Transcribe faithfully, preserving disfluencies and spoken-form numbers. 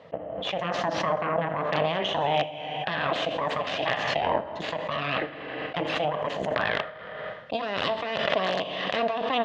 She's also so vulnerable financially. Uh, she feels like she has to, to sit down and see what this is about. Yeah, exactly. And I think